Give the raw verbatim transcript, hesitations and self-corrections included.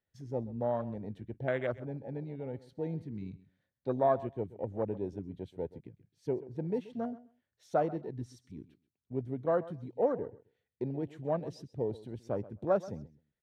this is a long and intricate paragraph, and then, and then you're going to explain to me the logic of, of what it is that we just read together. So the Mishnah cited a dispute with regard to the order in which one is supposed to recite the blessing